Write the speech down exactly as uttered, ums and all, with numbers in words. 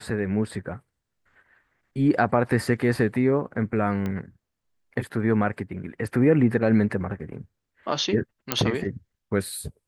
sé de música. Y aparte sé que ese tío, en plan, estudió marketing. Estudió literalmente marketing. Ah, Y- sí, no Sí, sabía. sí. Pues